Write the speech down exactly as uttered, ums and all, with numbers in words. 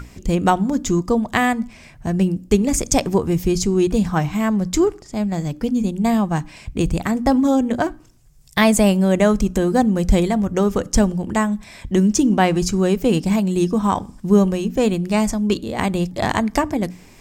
thấy bóng một chú công an và mình tính là sẽ chạy vội về phía chú ý để hỏi han một chút xem là giải quyết như thế nào và để thấy an tâm hơn nữa. Ai dè ngờ đâu thì tới gần mới thấy là một đôi vợ chồng cũng đang đứng trình bày với chú ấy về cái hành lý của họ vừa mới về đến ga xong bị ai đấy ăn cắp hay là